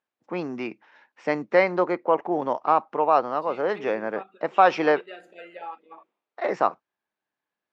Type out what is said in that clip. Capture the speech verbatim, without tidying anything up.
Quindi, sentendo che qualcuno ha provato una cosa Sì, del quindi di genere, fatto è dici: "È facile un'idea sbagliata". Esa